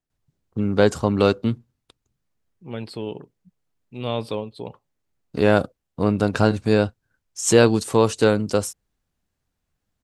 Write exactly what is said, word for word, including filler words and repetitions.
von Weltraumleuten. Meinst du NASA und so? Ja, und dann kann ich mir sehr gut vorstellen, dass